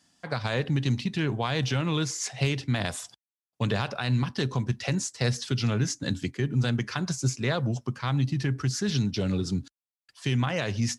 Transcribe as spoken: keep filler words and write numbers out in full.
gehalten mit dem Titel Why Journalists Hate Math. Und er hat einen Mathe-Kompetenztest für Journalisten entwickelt und sein bekanntestes Lehrbuch bekam den Titel Precision Journalism. Phil Meyer hieß